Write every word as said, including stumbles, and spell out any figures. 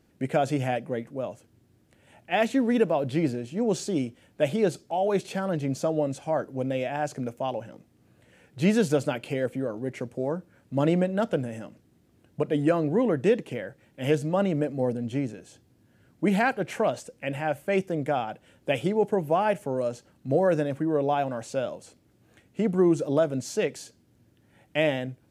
because he had great wealth. As you read about Jesus, you will see that he is always challenging someone's heart when they ask him to follow him. Jesus does not care if you are rich or poor. Money meant nothing to him. But the young ruler did care, and his money meant more than Jesus. We have to trust and have faith in God that he will provide for us more than if we rely on ourselves. Hebrews eleven six, and